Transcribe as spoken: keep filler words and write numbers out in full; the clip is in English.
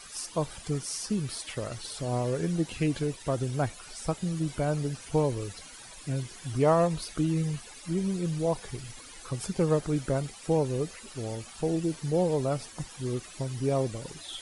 of the seamstress are indicated by the neck suddenly bending forward and the arms being, even in walking, considerably bent forward or folded more or less upward from the elbows.